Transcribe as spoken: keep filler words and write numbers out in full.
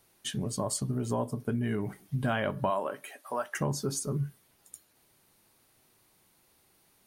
This was also the result of the new "diabolic" electoral system.